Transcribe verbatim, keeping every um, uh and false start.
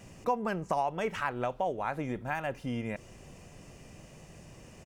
ก็มันซ้อมไม่ทันแล้วเปล่าวะสี่สิบห้านาทีเนี่ย